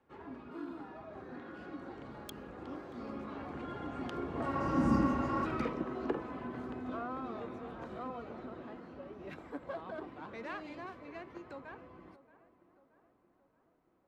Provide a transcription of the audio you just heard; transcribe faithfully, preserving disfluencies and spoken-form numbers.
给他，给他，给他，你走开。